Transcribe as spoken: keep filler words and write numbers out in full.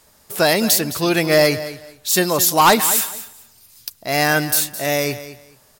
things, including a sinless life and a